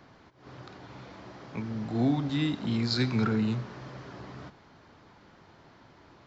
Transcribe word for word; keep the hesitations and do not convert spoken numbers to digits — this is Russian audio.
goody из игры